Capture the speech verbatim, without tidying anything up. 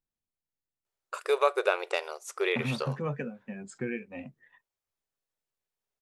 核爆弾みたいなの作れる人。核爆弾みたいなの作れるね。